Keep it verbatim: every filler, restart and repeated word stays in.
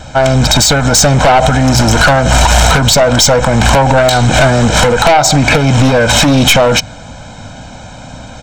And to serve the same properties as the current curbside recycling program, and for the cost to be paid via a fee charged